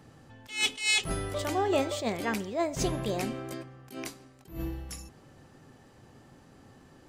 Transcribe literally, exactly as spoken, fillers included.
熊猫严选让你任性点。